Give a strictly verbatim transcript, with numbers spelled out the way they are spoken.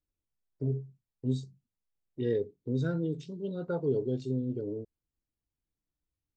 부, 부, 예, 분산이 충분하다고 여겨지는 경우,